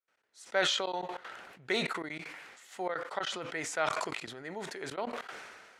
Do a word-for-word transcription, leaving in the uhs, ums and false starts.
special bakery for kosher Pesach cookies. When they moved to Israel,